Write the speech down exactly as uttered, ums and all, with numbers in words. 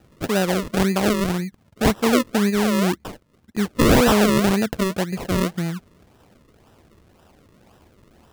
letters one by one, carefully fingering each, before laying it on the paper before him.